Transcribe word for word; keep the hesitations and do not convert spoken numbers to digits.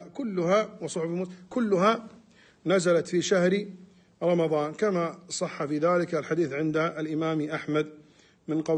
كلها وصعب كلها نزلت في شهر رمضان، كما صح في ذلك الحديث عند الإمام أحمد من قول